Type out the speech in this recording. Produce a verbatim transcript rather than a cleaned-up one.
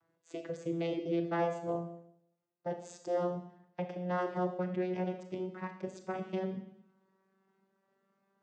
Secrecy may be advisable, but still, I cannot help wondering that it's being practiced by him.